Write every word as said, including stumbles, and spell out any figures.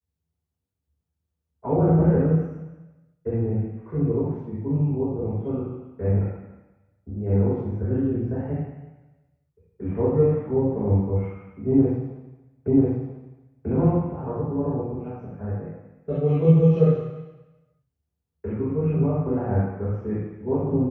هو الفرق بس ان الفكر روكس بيكون هو بيبقى متسلط يعني. يعني بص بيستغل المساحه الفاضيه جوه ال تمنتاشر، دي ميزته، دي ميزته. انما برضه تحركاته بره ما بتكونش احسن حاجه يعني. طب والبول بوتشر؟ البول بوشر بيعرف كل حاجه، بس جوه ال